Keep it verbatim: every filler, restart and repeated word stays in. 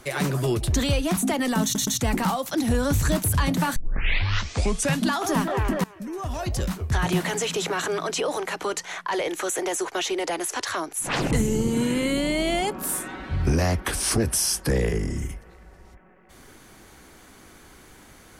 Angebot. Drehe jetzt deine Lautstärke auf und höre Fritz einfach Prozent lauter. Nur heute. Radio kann süchtig machen und die Ohren kaputt. Alle Infos in der Suchmaschine deines Vertrauens. It's Black Fritz Day.